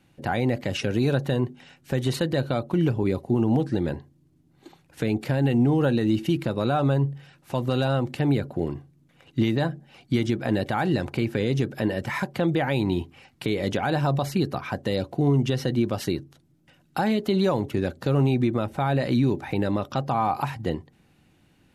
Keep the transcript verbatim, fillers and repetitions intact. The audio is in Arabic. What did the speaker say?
عينك شريرة فجسدك كله يكون مظلما، فإن كان النور الذي فيك ظلاما فالظلام كم يكون؟ لذا يجب أن أتعلم كيف يجب أن أتحكم بعيني كي أجعلها بسيطة حتى يكون جسدي بسيط. آية اليوم تذكرني بما فعل أيوب حينما قطع أحدا